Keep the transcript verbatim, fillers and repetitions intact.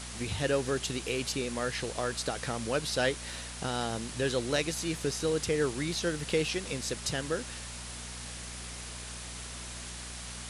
If you head over to the A T A Martial Arts dot com website, um, there's a Legacy Facilitator recertification in September.